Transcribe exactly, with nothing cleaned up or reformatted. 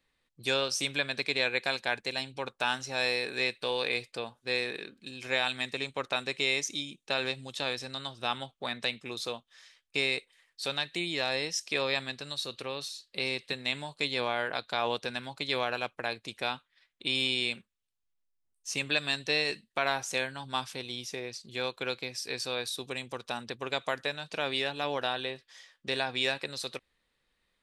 Yo simplemente quería recalcarte la importancia de, de todo esto, de realmente lo importante que es y tal vez muchas veces no nos damos cuenta incluso que son actividades que obviamente nosotros eh, tenemos que llevar a cabo, tenemos que llevar a la práctica y simplemente para hacernos más felices. Yo creo que es- eso es súper importante porque aparte de nuestras vidas laborales, de las vidas que nosotros